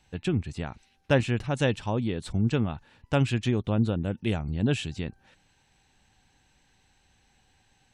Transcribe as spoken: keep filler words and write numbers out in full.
的政治家，但是他在朝野从政啊，当时只有短短的两年的时间。